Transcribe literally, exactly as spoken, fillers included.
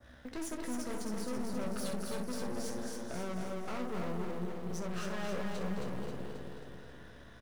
This consulting works for purposes of our role is on high agenda.